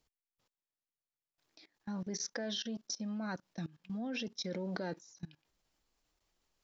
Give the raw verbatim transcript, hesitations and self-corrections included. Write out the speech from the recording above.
а вы скажите матом можете ругаться